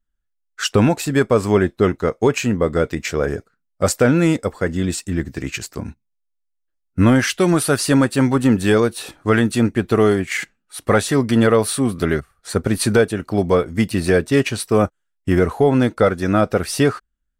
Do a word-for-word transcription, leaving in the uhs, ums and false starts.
что мог себе позволить только очень богатый человек. Остальные обходились электричеством. «Ну и что мы со всем этим будем делать, Валентин Петрович?» — спросил генерал Суздалев, сопредседатель клуба «Витязи Отечества» и верховный координатор всех